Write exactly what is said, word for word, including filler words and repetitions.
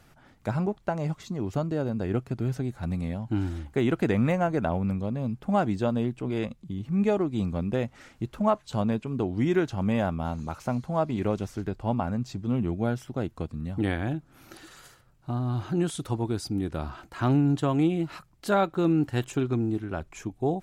그러니까 한국당의 혁신이 우선돼야 된다 이렇게도 해석이 가능해요. 음. 그러니까 이렇게 냉랭하게 나오는 거는 통합 이전의 일종의 이 힘겨루기인 건데 이 통합 전에 좀 더 우위를 점해야만 막상 통합이 이루어졌을 때 더 많은 지분을 요구할 수가 있거든요. 예. 아, 한 뉴스 더 보겠습니다. 당정이 학자금 대출 금리를 낮추고